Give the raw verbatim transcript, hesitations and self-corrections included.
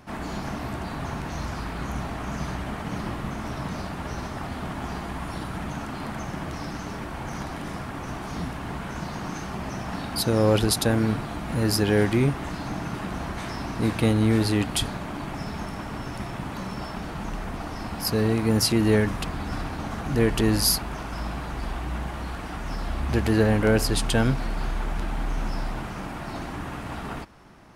So our system is ready, you can use it. So you can see that that is that is an Android system.